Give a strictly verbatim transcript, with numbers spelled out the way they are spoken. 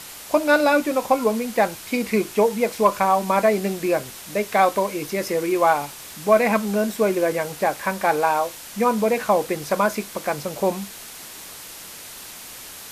คนงานลาวจุนครหลวงเวียงจันทน์ที่ถูกโจเวียกสัวข่าวมาได้หนึ่งเดือนได้กล่าวต่อเอเชียเสรีว่าบ่ได้รับเงินช่วยเหลือหยังจากทางการลาวย้อนบ่ได้เข้าเป็นสมาชิกประกันสังคม